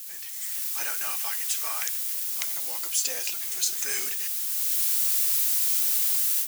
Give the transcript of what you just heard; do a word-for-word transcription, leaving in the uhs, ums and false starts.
I don't know if I can survive. I'm gonna walk upstairs looking for some food.